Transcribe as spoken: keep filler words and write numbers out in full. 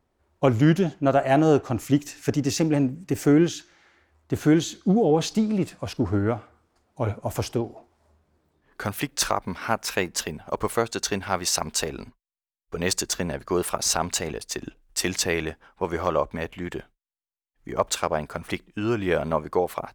at lytte, når der er noget konflikt, fordi det simpelthen det føles, det føles uoverstigeligt at skulle høre og, og forstå. Konflikttrappen har tre trin, og på første trin har vi samtalen. På næste trin er vi gået fra samtale til tiltale, hvor vi holder op med at lytte. Vi optrapper en konflikt yderligere, når vi går fra